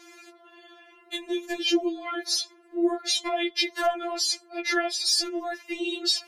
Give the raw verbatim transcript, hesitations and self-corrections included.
Individual arts works by Chicanos address similar themes